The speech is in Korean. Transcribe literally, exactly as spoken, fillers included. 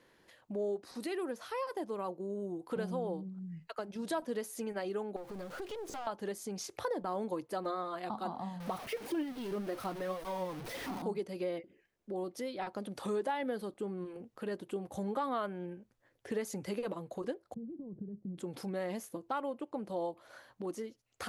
뭐 부재료를 사야 되더라고. 그래서 음. 약간 유자 드레싱이나 이런 거 그냥 흑임자 드레싱 시판에 나온 거 있잖아. 약간 어, 어, 어. 마켓플리 이런 데 가면 어. 거기 되게 뭐지? 약간 좀 덜 달면서 좀 그래도 좀 건강한 드레싱 되게 많거든? 거기서 드레싱 좀 구매했어. 따로 조금 더 뭐지?